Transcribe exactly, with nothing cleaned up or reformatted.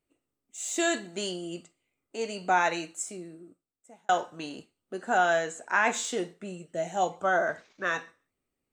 should need anybody to to help me, because I should be the helper, not